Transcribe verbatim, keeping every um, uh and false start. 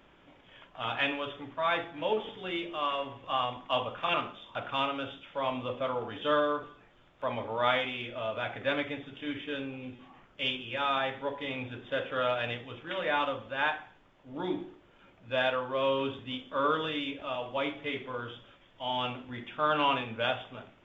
uh, and was comprised mostly of, um, of economists, economists from the Federal Reserve, from a variety of academic institutions, A E I, Brookings, et cetera, and it was really out of that group that arose the early uh, white papers on return on investment.